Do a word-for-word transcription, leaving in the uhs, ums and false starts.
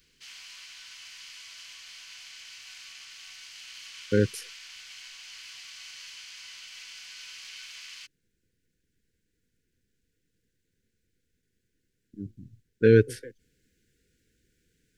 Evet. Hı hı. Evet.